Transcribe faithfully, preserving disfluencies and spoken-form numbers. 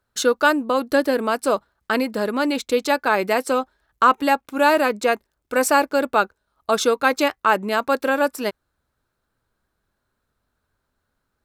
अशोकान बौध्द धर्माचो आनी धर्मनिश्ठेच्या कायद्याचो आपल्या पुराय राज्यांत प्रसार करपाक अशोकाचें आज्ञापत्र रचलें.